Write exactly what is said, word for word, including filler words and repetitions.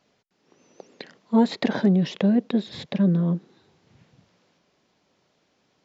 астрахань а что это за страна